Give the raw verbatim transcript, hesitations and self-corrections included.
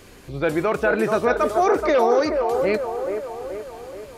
Su servidor Charlie Zazueta, porque hoy...